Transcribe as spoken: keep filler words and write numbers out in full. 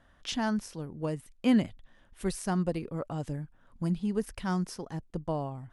Chancellor was in it for somebody or other when he was counsel at the bar.